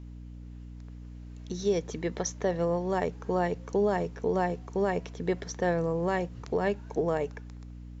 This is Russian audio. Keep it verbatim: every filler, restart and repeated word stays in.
я тебе поставила лайк лайк лайк лайк лайк тебе поставила лайк лайк лайк